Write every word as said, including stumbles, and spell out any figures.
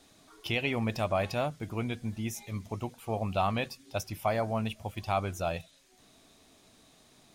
Kerio-Mitarbeiter begründeten dies im Produktforum damit, dass die Firewall nicht profitabel sei.